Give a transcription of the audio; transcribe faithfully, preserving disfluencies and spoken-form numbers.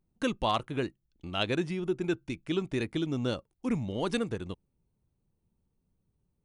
Local പാർക്കുകൾ നഗരജീവിതത്തിന്റെ തിക്കിലും തിരക്കിലും നിന്ന് ഒരു മോചനം തരുന്നു.